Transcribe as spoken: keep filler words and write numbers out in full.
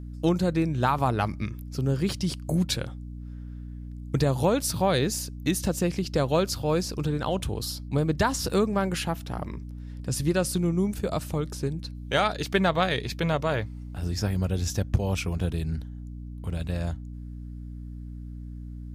unter den Lavalampen. So eine richtig gute. Und der Rolls-Royce ist tatsächlich der Rolls-Royce unter den Autos. Und wenn wir das irgendwann geschafft haben, dass wir das Synonym für Erfolg sind. Ja, ich bin dabei, ich bin dabei. Also ich sage immer, das ist der Porsche unter den, oder der